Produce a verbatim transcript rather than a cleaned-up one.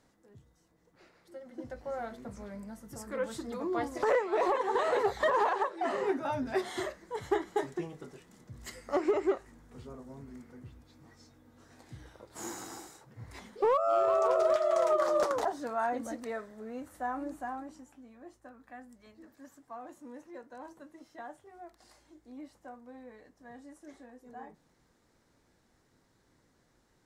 Что-нибудь не такое, чтобы на социальную больше не попасть. Главное. Ты не подожди. Пожар в Лондоне также начинался. Желаю тебе быть самой-самой счастливой, чтобы каждый день ты просыпалась с мыслью о том, что ты счастлива, и чтобы твоя жизнь сложилась так.